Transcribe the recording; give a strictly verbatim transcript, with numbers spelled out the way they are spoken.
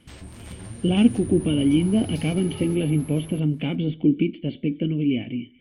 L'arc que ocupa la llinda acaba en sengles impostes amb caps esculpits d'aspecte nobiliari.